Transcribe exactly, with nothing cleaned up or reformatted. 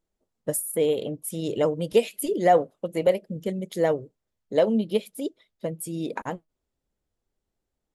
بس انتي لو نجحتي، لو خدي بالك من كلمة لو، لو نجحتي فانتي